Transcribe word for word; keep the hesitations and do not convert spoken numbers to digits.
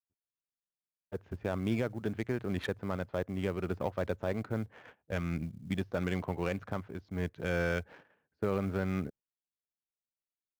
letztes Jahr mega gut entwickelt und ich schätze mal in der zweiten Liga würde das auch weiter zeigen können. Ähm, wie das dann mit dem Konkurrenzkampf ist mit äh, Sørensen,